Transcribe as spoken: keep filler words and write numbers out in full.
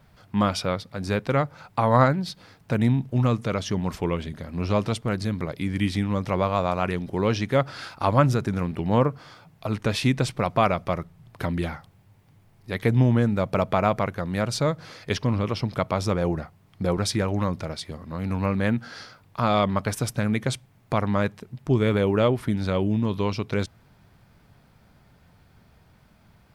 masses, etcètera, abans tenim una alteració morfològica. Nosaltres, per exemple, i dirigint una altra vegada a l'àrea oncològica, abans de tindre un tumor, el teixit es prepara per canviar. I aquest moment de preparar per canviar-se és quan nosaltres som capaços de veure, veure si hi ha alguna alteració. No? I normalment, amb aquestes tècniques, permet poder veure-ho fins a un o dos o tres